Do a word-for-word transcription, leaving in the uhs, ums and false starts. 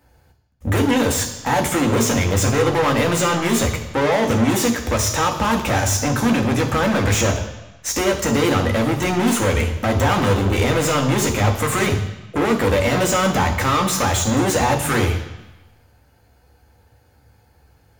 Good news! Ad-free listening is available on Amazon Music for all the music plus top podcasts included with your Prime membership. Stay up to date on everything newsworthy by downloading the Amazon Music app for free or go to amazon dot com slash news ad free.